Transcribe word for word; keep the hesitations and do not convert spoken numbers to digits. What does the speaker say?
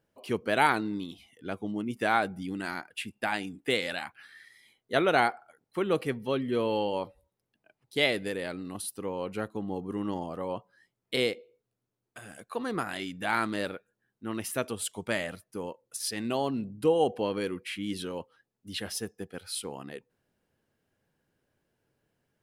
per anni la comunità di una città intera. E allora quello che voglio chiedere al nostro Giacomo Brunoro è eh, come mai Dahmer non è stato scoperto se non dopo aver ucciso diciassette persone?